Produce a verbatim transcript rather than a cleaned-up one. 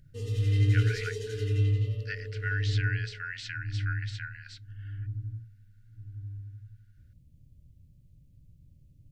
Yeah, it's like, it's very serious, very serious, very serious.